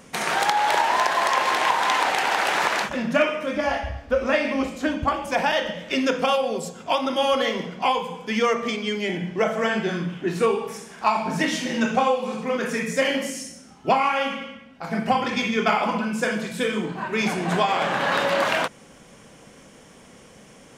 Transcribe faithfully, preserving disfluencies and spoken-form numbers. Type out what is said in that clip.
And don't forget that Labour was two points ahead in the polls on the morning of the European Union referendum results. Our position in the polls has plummeted since. Why? I can probably give you about one hundred seventy-two reasons why.